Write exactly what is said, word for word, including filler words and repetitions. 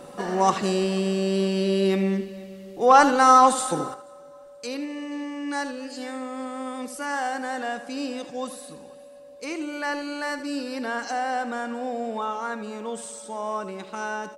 الرحيم والعصر إن الإنسان لفي خسر إلا الذين آمنوا وعملوا الصالحات